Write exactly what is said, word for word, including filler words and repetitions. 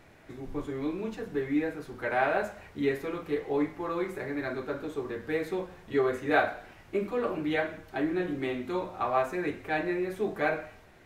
Consumimos muchas bebidas azucaradas y esto es lo que hoy por hoy está generando tanto sobrepeso y obesidad. En Colombia hay un alimento a base de caña de azúcar